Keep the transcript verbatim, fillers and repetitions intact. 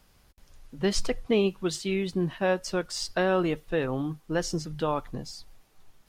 This technique was used in Herzog's earlier film "Lessons of Darkness".